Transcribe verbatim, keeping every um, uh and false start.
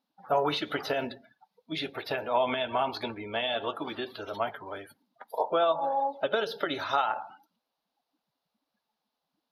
Oh, we should pretend, we should pretend, oh man, Mom's going to be mad. Look what we did to the microwave. Well, I bet it's pretty hot.